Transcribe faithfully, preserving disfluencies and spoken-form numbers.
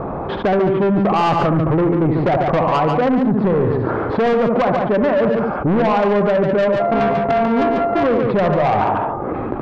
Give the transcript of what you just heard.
Stations are completely separate identities. So the question is, why were they built to each other?